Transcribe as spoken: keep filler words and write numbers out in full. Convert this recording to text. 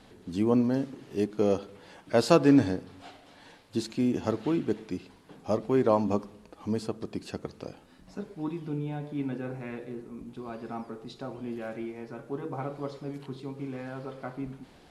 जीवन में एक ऐसा दिन है जिसकी हर कोई व्यक्ति, हर कोई राम भक्त हमेशा प्रतीक्षा करता है। सर, पूरी दुनिया की नज़र है जो आज राम प्रतिष्ठा होने जा रही है। सर, पूरे भारतवर्ष में भी खुशियों की लहर है। सर, काफ़ी